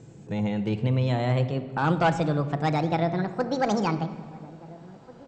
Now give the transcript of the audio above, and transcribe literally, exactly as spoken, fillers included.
हैं। देखने में ये आया है कि आमतौर से जो लोग फतवा जारी कर रहे होते हैं उन्होंने खुद भी वो नहीं जानते